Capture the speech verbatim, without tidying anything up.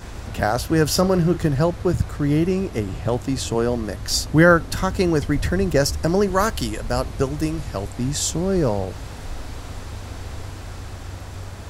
Cast, we have someone who can help with creating a healthy soil mix. We are talking with returning guest Emily Rocky about building healthy soil.